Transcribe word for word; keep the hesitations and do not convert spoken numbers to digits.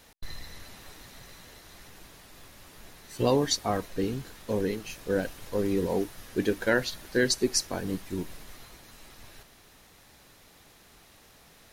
Flowers are pink, orange, red or yellow with a characteristic spiny tube.